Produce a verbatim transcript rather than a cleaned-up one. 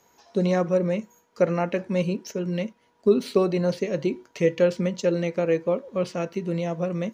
दुनिया भर में कर्नाटक में ही फिल्म ने कुल सौ दिनों से अधिक थिएटर्स में चलने का रिकॉर्ड और साथ ही दुनिया भर में